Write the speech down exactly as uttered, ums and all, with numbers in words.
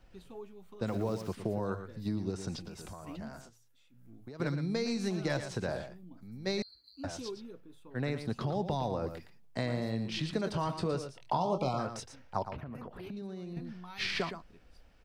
than it was before you listened to this podcast. We have an amazing guest today. Amazing guest. Her name's Nicole Bollig, and she's going to talk to us all about alchemical healing, shop.